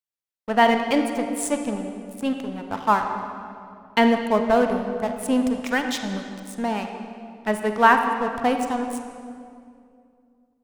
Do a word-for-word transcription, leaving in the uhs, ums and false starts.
without an instant sickening sinking of the heart, and the foreboding that seemed to drench him with dismay as the glasses were placed on his